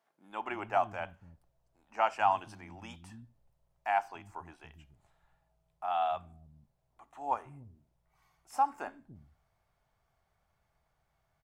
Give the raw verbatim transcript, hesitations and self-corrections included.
Nobody would doubt that. Josh Allen is an elite athlete for his age. Um, but boy, something.